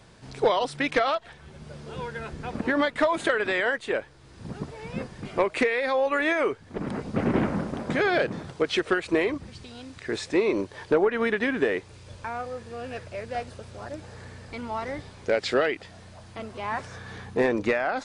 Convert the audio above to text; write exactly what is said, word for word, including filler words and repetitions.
Well, speak up. Well, we're gonna have You're my co-star today, aren't you? Okay. Okay, how old are you? Good. What's your first name? Christine. Christine. Now, what are we to do today? Uh, we're blowing up airbags with water. And water. That's right. And gas. And gas.